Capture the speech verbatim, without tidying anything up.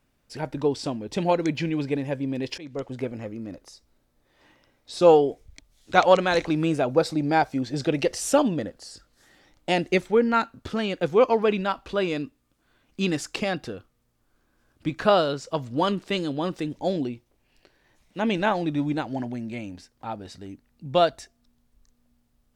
So you have to go somewhere. Tim Hardaway Junior was getting heavy minutes. Trey Burke was getting heavy minutes. So that automatically means that Wesley Matthews is going to get some minutes. And if we're not playing, if we're already not playing Enes Kanter because of one thing and one thing only, I mean, not only do we not want to win games, obviously, but